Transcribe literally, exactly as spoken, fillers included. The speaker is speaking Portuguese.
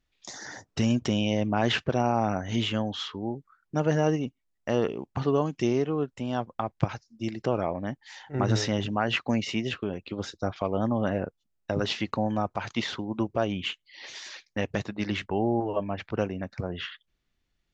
Tem, tem, é mais para região sul. Na verdade, é, o Portugal inteiro tem a, a parte de litoral, né? Mas assim, Uhum. as mais conhecidas que que você está falando, é, elas ficam na parte sul do país, né? Perto de Lisboa, mais por ali, naquelas.